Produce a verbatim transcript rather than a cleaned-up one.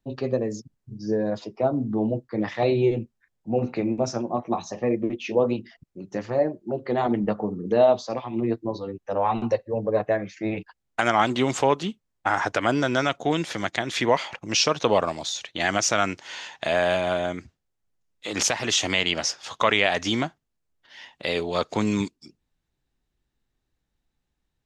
كده لذيذ في كامب، وممكن اخيم، ممكن مثلا اطلع سفاري بيتش باجي. انت فاهم؟ ممكن اعمل ده كله. ده بصراحه من وجهه نظري. انت لو عندك يوم بقى هتعمل فيه إيه؟ انا لو عندي يوم فاضي هتمنى ان انا اكون في مكان فيه بحر، مش شرط بره مصر، يعني مثلا آه الساحل الشمالي مثلا، في قرية قديمة، آه واكون